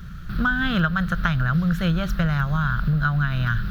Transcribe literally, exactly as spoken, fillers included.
ไม่แล้วมันจะแต่งแล้วมึงเซเยสไปแล้วอ่ะมึงเอาไงอ่ะ